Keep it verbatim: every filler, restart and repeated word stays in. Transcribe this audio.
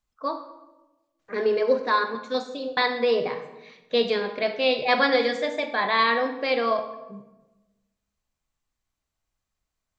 A mí me gustaba mucho Sin Banderas, que yo creo que, eh, bueno, ellos se separaron, pero